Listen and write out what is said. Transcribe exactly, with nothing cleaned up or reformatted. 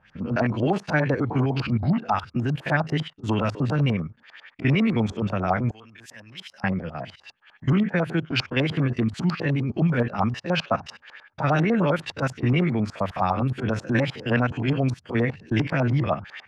und ein Großteil der ökologischen Gutachten sind fertig, so das Unternehmen. Genehmigungsunterlagen wurden bisher nicht eingereicht. Uniper führt Gespräche mit dem zuständigen Umweltamt der Stadt. Parallel läuft das Genehmigungsverfahren für das Lech-Renaturierungsprojekt Leka-Lieber.